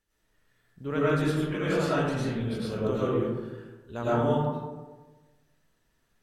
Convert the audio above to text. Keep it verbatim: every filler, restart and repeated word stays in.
Durante sus primeros años en el conservatorio, Lamont